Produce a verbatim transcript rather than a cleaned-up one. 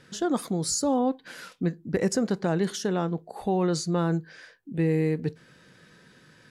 שאנחנו עושות בעצם את התהליך שלנו כל הזמן ב...